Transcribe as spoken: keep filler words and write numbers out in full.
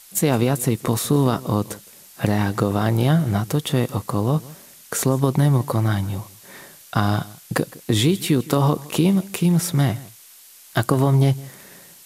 a viacej posúva od reagovania na to, čo je okolo, k slobodnému konaniu a k žitiu toho, kým, kým sme. Ako vo mne